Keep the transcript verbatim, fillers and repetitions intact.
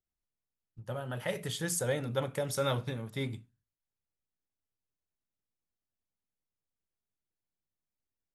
انت ما ما لحقتش لسه، باين قدامك كام سنه وت- وتيجي.